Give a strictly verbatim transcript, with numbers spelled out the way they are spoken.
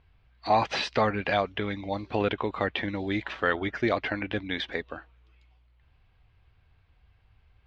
Auth started out doing one political cartoon a week for a weekly alternative newspaper.